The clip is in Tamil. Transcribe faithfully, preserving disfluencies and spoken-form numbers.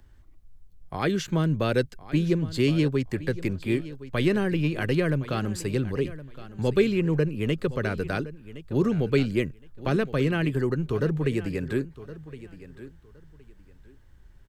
ஆயுஷ்மான் பாரத் பிஎம்ஜேஏஒய் திட்டத்தின் கீழ் பயனாளியை அடையாளம் காணும் செயல்முறை மொபைல் எண்ணுடன் இணைக்கப்படாததால், ஒரு மொபைல் எண் பல பயனாளிகளுடன் தொடர்புடையது என்று